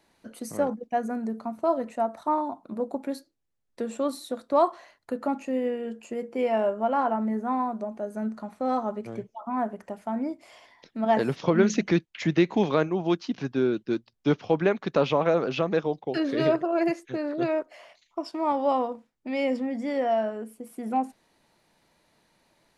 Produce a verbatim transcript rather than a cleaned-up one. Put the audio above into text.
Tu Ouais. sors de ta zone de confort et tu apprends beaucoup plus de choses sur toi que quand tu, tu étais euh, voilà, à la maison, dans ta zone de confort, avec tes Ouais. parents, avec ta famille. Et le Bref. problème, c'est que tu découvres un nouveau type de, de, de problème que tu n'as jamais, jamais Je te rencontré. jure, ouais, je te jure. Franchement, waouh. Mais je me dis, euh, ces six ans,